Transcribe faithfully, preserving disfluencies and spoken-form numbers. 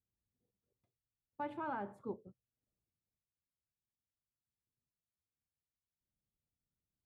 Pode falar, desculpa.